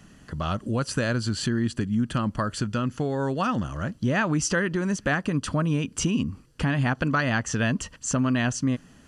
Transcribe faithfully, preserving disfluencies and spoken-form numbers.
about. What's That is a series that you, Tom Parks, have done for a while now, right? Yeah, we started doing this back in twenty eighteen. Kind of happened by accident. Someone asked me,